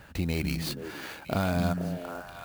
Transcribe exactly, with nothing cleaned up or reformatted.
nineteen eighties. Um,